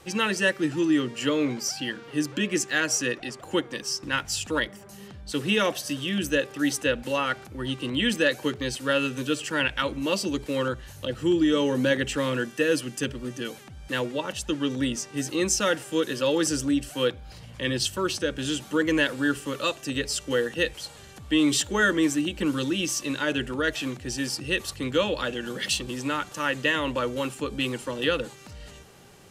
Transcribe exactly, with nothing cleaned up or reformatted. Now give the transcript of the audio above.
He's not exactly Julio Jones here. His biggest asset is quickness, not strength. So he opts to use that three-step block where he can use that quickness rather than just trying to out-muscle the corner like Julio or Megatron or Dez would typically do. Now watch the release. His inside foot is always his lead foot, and his first step is just bringing that rear foot up to get square hips. Being square means that he can release in either direction because his hips can go either direction. He's not tied down by one foot being in front of the other.